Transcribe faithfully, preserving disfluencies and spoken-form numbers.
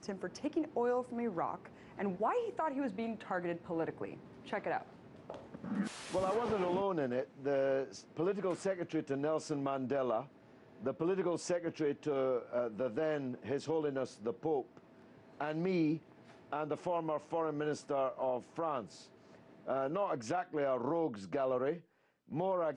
him for taking oil from Iraq and why he thought he was being targeted politically. Check it out. Well, I wasn't alone in it. The political secretary to Nelson Mandela, the political secretary to uh, the then His Holiness the Pope, and me, and the former Foreign Minister of France. Uh, not exactly a rogues gallery, more a